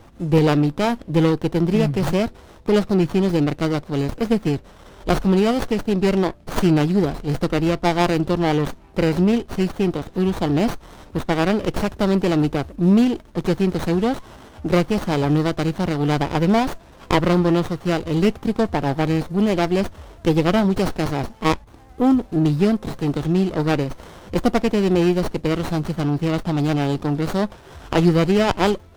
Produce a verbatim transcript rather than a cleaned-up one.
de la mitad de lo que tendría uh-huh. que ser con las condiciones del mercado actuales. Es decir, las comunidades que este invierno sin ayudas les tocaría pagar en torno a los tres mil seiscientos euros al mes, pues pagarán exactamente la mitad, mil ochocientos euros, gracias a la nueva tarifa regulada. Además, habrá un bono social eléctrico para hogares vulnerables que llegará a muchas casas, a un millón trescientos mil hogares. Este paquete de medidas que Pedro Sánchez anunciaba esta mañana en el Congreso ayudaría al